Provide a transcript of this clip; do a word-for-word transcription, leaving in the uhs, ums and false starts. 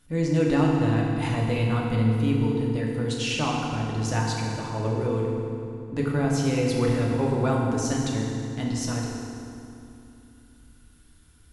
There is no doubt that, had they not been enfeebled in their first shock by the disaster of the Hollow Road, the cuirassiers would have overwhelmed the center and decided